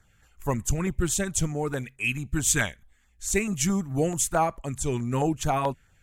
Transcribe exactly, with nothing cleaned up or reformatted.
from twenty percent to more than eighty percent. Saint Jude won't stop until no child